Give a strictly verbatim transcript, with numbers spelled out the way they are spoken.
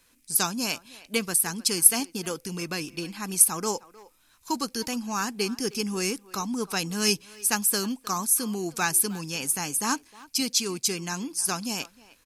Gió nhẹ, đêm và sáng trời rét, nhiệt độ từ mười bảy đến hai mươi sáu độ. Khu vực từ Thanh Hóa đến Thừa Thiên Huế có mưa vài nơi, sáng sớm có sương mù và sương mù nhẹ rải rác, trưa chiều trời nắng, gió nhẹ.